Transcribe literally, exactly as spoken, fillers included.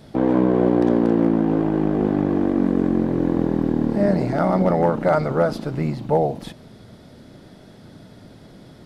Anyhow, I'm going to work on the rest of these bolts.